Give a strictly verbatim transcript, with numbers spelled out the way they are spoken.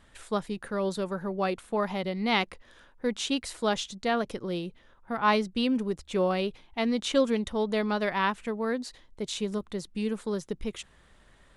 fluffy curls over her white forehead and neck, her cheeks flushed delicately, her eyes beamed with joy, and the children told their mother afterwards that she looked as beautiful as the picture.